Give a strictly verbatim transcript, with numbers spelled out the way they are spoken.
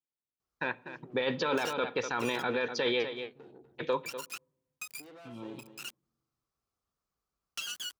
बैठ जाओ लैपटॉप के सामने अगर चाहिए तो। हम्म।